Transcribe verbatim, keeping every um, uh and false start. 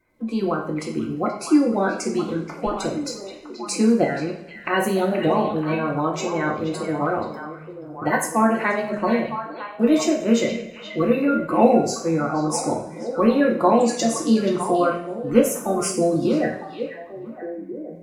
What do you want them to be? What do you want to be important to them as a young adult when they are launching out into the world? That's part of having a plan. What is your vision? What are your goals for your homeschool? What are your goals just even for this homeschool year?